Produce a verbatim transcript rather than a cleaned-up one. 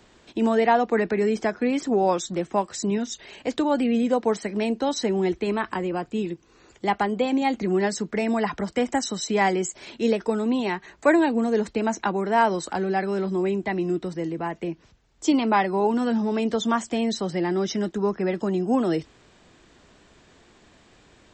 y moderado por el periodista Chris Walsh de Fox News, estuvo dividido por segmentos según el tema a debatir. La pandemia, el Tribunal Supremo, las protestas sociales y la economía fueron algunos de los temas abordados a lo largo de los noventa minutos del debate. Sin embargo, uno de los momentos más tensos de la noche no tuvo que ver con ninguno de estos.